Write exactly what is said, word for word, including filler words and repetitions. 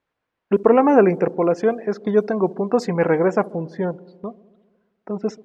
El problema de la interpolación es que yo tengo puntos y me regresa funciones, ¿no? Entonces,